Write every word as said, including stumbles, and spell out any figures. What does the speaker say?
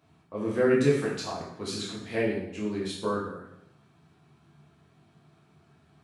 Of a very different type was his companion, Julius Berger.